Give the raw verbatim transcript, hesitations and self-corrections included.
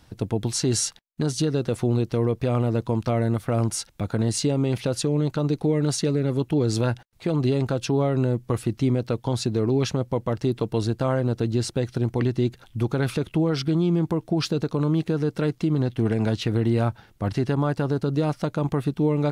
të popullsisë. Në zgjedhjet e fundit europiane dhe kombëtare në Francë, pakënaqësia me inflacionin ka ndikuar në sjelljen e votuesve. Kjo ndjenjë ka çuar në përfitime të konsiderueshme për partitë opozitare në të gjithë spektrin politik, duke reflektuar zhgënjimin për kushtet ekonomike dhe trajtimin e tyre nga qeveria. Partitë e majta dhe të djathta kanë përfituar nga